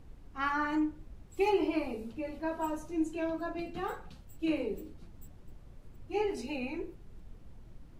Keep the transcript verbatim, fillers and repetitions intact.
and kill him. Kill का past tense क्या होगा बेटा? Kill. Killed him